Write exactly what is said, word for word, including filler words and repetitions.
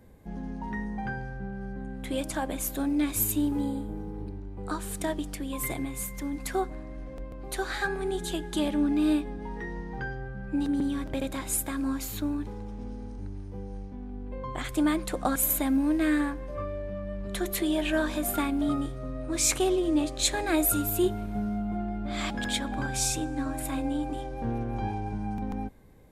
توی تابستون نسیمی، آفتابی توی زمستون، تو تو همونی که گرونه، نمیاد بره دستم آسون. وقتی من تو آسمونم، تو توی راه زمینی. مشکل اینه چون عزیزی، هر جا باشی نازنینی.